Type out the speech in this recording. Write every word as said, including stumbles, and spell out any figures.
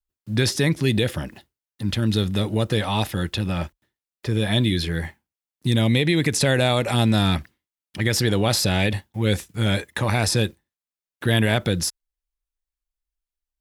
distinctly different in terms of the what they offer to the to the end user. You know, maybe we could start out on the, I guess it'd be the west side with uh, Cohasset, Grand Rapids.